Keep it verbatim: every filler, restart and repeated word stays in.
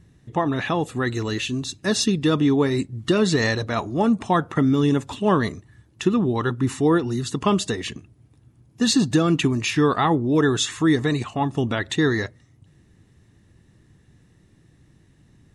Department of Health regulations, S C W A does add about one part per million of chlorine to the water before it leaves the pump station. This is done to ensure our water is free of any harmful bacteria